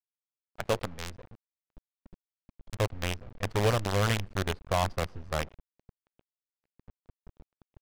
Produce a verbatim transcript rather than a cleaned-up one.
I felt amazing. I felt amazing. And so what I'm learning through this process is like,